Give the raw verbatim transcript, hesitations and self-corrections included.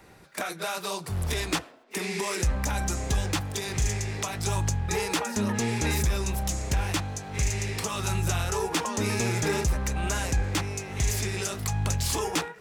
Когда долго в теме, тем более, когда долго в теме. По жопе, немец, сделан в Китае, продан за рубль, не идет за канай, селедка под шубой.